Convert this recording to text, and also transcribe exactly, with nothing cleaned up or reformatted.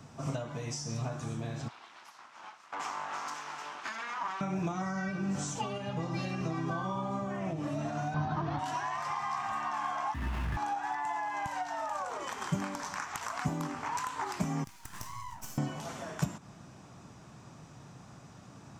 Without bass, so you'll have to imagine. My mind scrambled in the morning.